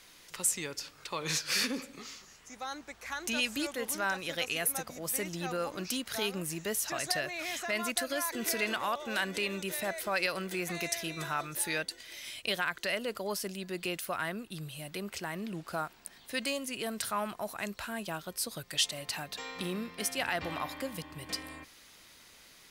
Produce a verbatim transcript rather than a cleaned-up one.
passiert. Toll. Die Beatles waren ihre erste große Liebe und die prägen sie bis heute, wenn sie Touristen zu den Orten, an denen die Fab Four ihr Unwesen getrieben haben, führt. Ihre aktuelle große Liebe gilt vor allem ihm hier, dem kleinen Luca, für den sie ihren Traum auch ein paar Jahre zurückgestellt hat. Ihm ist ihr Album auch gewidmet.